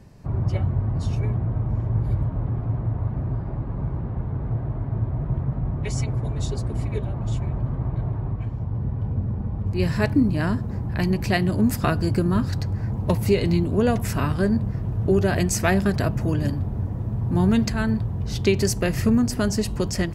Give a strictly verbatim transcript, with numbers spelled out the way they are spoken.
Tja, ist schön. Bisschen komisches Gefühl, aber schön. Wir hatten ja eine kleine Umfrage gemacht, ob wir in den Urlaub fahren oder ein Zweirad abholen. Momentan steht es bei fünfundzwanzig Prozent